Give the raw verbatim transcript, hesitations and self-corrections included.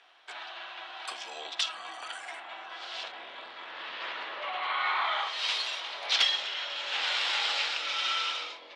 of all time.